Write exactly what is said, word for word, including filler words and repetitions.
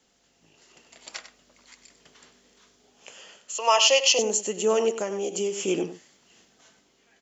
сумасшедшие на стадионе комедия фильм